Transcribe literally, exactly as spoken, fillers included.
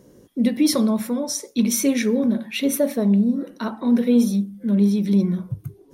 Depuis son enfance, il séjourne chez sa famille à Andrézy dans les Yvelines.